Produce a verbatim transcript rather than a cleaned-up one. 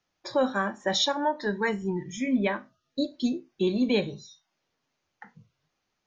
rencontrera sa charmante voisine Julia, hippie et libérée.